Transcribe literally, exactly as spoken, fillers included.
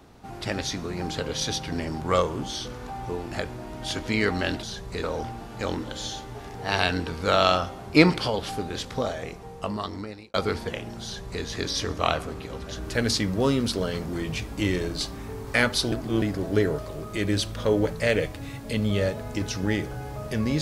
Tennessee Williams had a sister named Rose who had severe mental ill illness. And the impulse for this play, among many other things, is his survivor guilt. Tennessee Williams' language is absolutely lyrical. It is poetic, and yet it's real. And these